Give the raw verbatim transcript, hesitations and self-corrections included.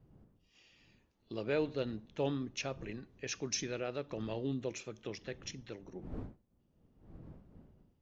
La veu d'en Tom Chaplin és considerada com a un dels factors d'èxit del grup.